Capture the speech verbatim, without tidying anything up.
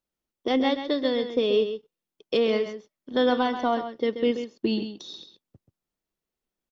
The naturality is fundamental to free speech.